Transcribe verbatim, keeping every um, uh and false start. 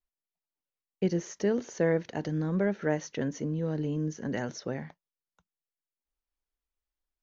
It is still served at a number of restaurants in New Orleans and elsewhere.